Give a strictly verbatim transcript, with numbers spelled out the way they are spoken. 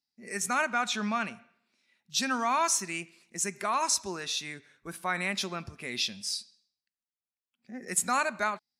It's not about your money. Generosity is a gospel issue with financial implications. Okay? It's not about